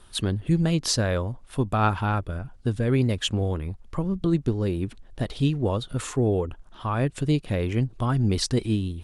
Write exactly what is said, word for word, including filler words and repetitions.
who made sail for Bar Harbor the very next morning probably believed that he was a fraud hired for the occasion by Mister E.